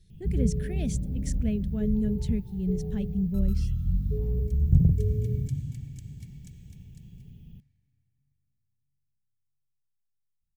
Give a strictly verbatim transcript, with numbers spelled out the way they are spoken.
"Look at his crest!" exclaimed one young turkey in his piping voice.